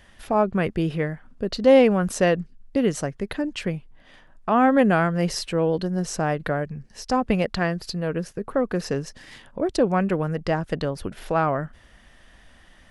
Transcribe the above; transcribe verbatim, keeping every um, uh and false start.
Fog might be here, but today, one said, it is like the country. Arm in arm they strolled in the side garden, stopping at times to notice the crocuses, or to wonder when the daffodils would flower.